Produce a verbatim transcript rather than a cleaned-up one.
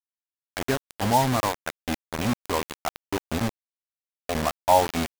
اگر شما مرا تکلیف کنید جای تعجب نیست. محمد عالی